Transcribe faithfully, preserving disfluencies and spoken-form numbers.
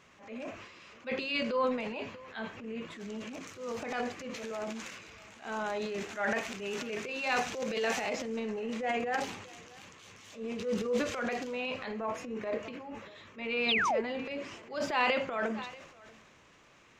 हैं, बट ये दो मैंने आपके लिए चुनी है। तो फटाफट से चलो हम आ, ये प्रोडक्ट देख लेते हैं। ये आपको बेला फैशन में मिल जाएगा। ये जो जो भी प्रोडक्ट मैं अनबॉक्सिंग करती हूँ मेरे चैनल पे, वो सारे प्रोडक्ट